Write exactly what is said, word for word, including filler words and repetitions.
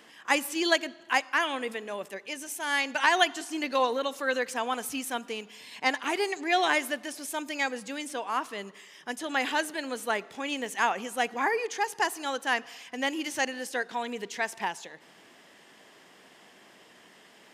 I see like a, I, I don't even know if there is a sign, but I like just need to go a little further because I want to see something. And I didn't realize that this was something I was doing so often until my husband was like pointing this out. He's like, why are you trespassing all the time? And then he decided to start calling me the trespasser.